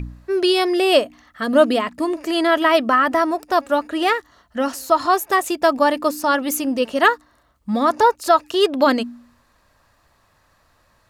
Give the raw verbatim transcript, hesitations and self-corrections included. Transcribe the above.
बिएमले हाम्रो भ्याकुम क्लिनरलाई बाधामुक्त प्रक्रिया र सहजतासित गरेको सर्भिसिङ देखेर म त चकित बनेँ।